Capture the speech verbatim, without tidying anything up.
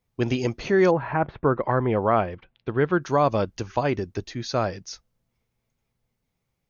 When the Imperial Habsburg army arrived, the river Drava divided the two sides.